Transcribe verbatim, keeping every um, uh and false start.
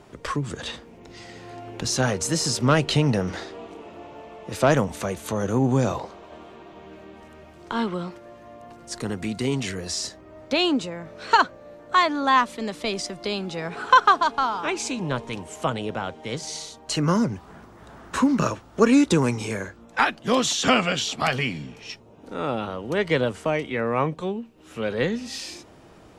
Prove it. Besides, this is my kingdom. If I don't fight for it, who will? I will. It's gonna be dangerous. Danger? Ha! I laugh in the face of danger. Ha ha ha ha! I see nothing funny about this. Timon, Pumbaa, what are you doing here? At your service, my liege. Ah, we're gonna fight your uncle for this?